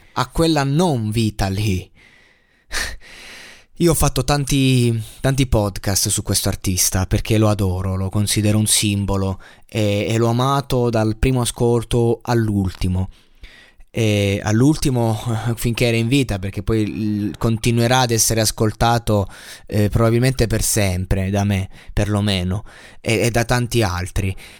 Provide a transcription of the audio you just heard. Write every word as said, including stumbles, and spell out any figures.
a quella non vita lì. Io ho fatto tanti, tanti podcast su questo artista perché lo adoro, lo considero un simbolo e, e l'ho amato dal primo ascolto all'ultimo. E all'ultimo finché era in vita, perché poi continuerà ad essere ascoltato eh, probabilmente per sempre, da me perlomeno, e, e da tanti altri.